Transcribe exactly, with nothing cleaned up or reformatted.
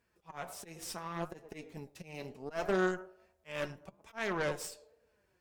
pots, they saw that they contained leather and papyrus,